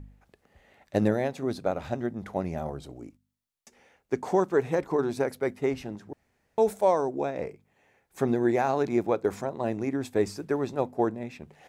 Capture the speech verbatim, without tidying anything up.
And their answer was about one hundred twenty hours a week. The corporate headquarters expectations were so far away from the reality of what their frontline leaders faced that there was no coordination.